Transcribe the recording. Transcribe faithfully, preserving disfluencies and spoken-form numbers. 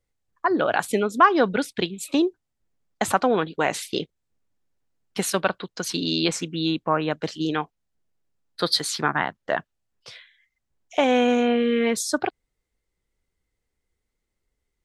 Allora, se non sbaglio, Bruce Springsteen è stato uno di questi, che soprattutto si esibì poi a Berlino successivamente. E soprattutto